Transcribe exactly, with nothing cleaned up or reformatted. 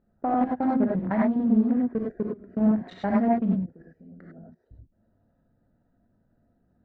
Forschung wird in einigen Linux-Distributionen als Standard hinzugefügt.